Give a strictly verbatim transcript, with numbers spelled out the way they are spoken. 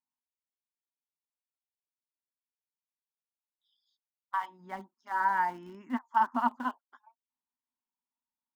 Ai ai ai.